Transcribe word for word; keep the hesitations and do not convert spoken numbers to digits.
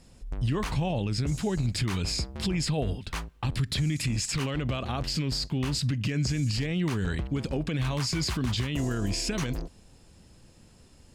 Your call is important to us. Please hold. Opportunities to learn about optional schools begins in January with open houses from January seventh